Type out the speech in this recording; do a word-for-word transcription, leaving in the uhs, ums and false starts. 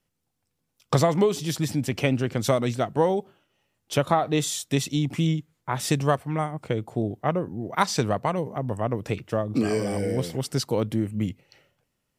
Because I was mostly just listening to Kendrick and something. He's like, bro, check out this this E P, Acid Rap. I'm like, okay, cool. I don't acid rap. I don't. I don't take drugs. Yeah. Like, what's what's this got to do with me?